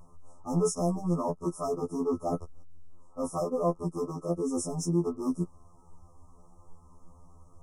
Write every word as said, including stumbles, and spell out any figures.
Understanding an optic fiber cable cut. A fiber optic cable cut is essentially the basic